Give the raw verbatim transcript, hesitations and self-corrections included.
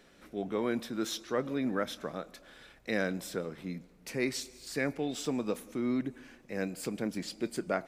will go into the struggling restaurant, and so he tastes, samples some of the food, and sometimes he spits it back